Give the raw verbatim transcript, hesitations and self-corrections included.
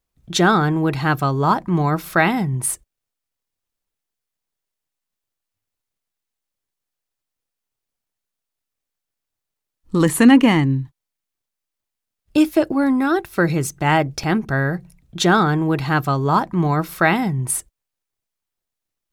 John would have a lot more friends. Listen again. If it were not for his bad temper, John would have a lot more friends.